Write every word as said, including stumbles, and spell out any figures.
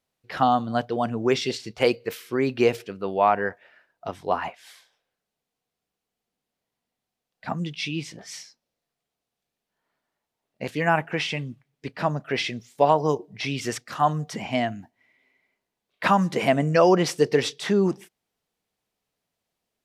come and let the one who wishes to take the free gift of the water of life. Come to Jesus. If you're not a Christian, become a Christian. Follow Jesus. Come to him. Come to him. And notice that there's two